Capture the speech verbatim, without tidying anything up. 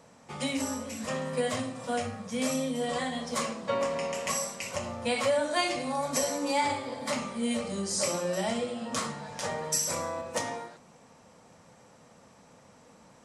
Que le produit de la nature, quelques rayons de miel et de soleil.